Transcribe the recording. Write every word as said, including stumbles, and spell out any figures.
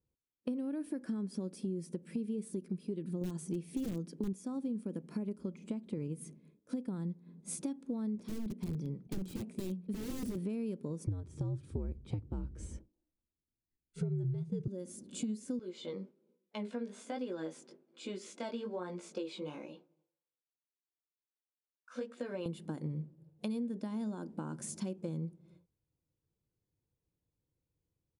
In order for COMSOL to use the previously computed velocity field when solving for the particle trajectories, click on Step one Time Dependent and check the Values of Variables Not Solved For checkbox. From the Method list, choose Solution, and from the Study list, choose Study one Stationary. Click the Range button, and in the dialog box type in